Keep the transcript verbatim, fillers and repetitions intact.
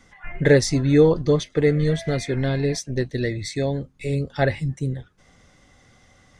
Recibió dos premios nacionales de televisión en Argentina.